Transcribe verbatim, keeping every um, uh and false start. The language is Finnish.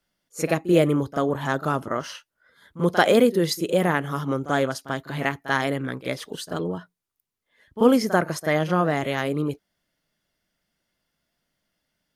sekä pieni, mutta urhea Gavroche, mutta erityisesti erään hahmon taivaspaikka herättää enemmän keskustelua. Poliisitarkastaja Javertia ei nimittäin